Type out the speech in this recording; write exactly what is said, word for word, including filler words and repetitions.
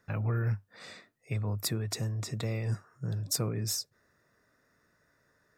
that we're able to attend today. And it's always